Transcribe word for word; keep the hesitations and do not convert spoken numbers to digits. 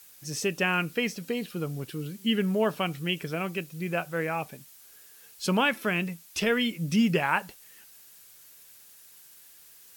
to sit down face to face with him, which was even more fun for me because I don't get to do that very often. So my friend, Terry Deedat,